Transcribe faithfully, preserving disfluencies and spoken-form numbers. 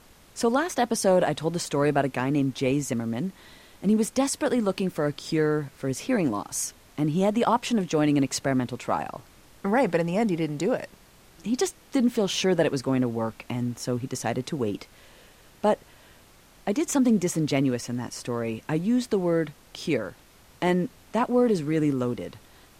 So last episode, I told a story about a guy named Jay Zimmerman, and he was desperately looking for a cure for his hearing loss. And he had the option of joining an experimental trial. Right, but in the end, he didn't do it. He just didn't feel sure that it was going to work, and so he decided to wait. But I did something disingenuous in that story. I used the word cure, and that word is really loaded.